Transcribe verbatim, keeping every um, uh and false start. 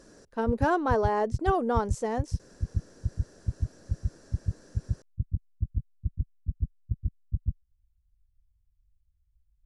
Come, come, my lads, no nonsense.